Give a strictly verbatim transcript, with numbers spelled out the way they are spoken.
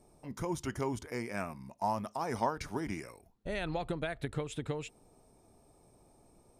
Coast to Coast A M on iHeartRadio. And welcome back to Coast to Coast.